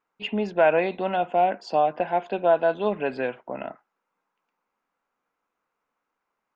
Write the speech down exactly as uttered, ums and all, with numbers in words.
یک میز برای دو نفر ساعت هفت بعد از ظهر رزرو کنم.